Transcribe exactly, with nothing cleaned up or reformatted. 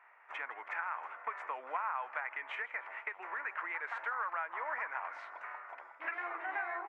General Tao puts the wow back in chicken. It will really create a stir around your hen house.